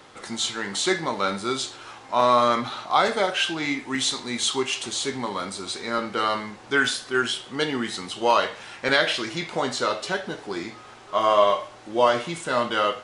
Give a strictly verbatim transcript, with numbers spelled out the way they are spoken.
considering Sigma lenses. Um, I've actually recently switched to Sigma lenses, and um, there's there's many reasons why. And actually, he points out technically uh, why he found out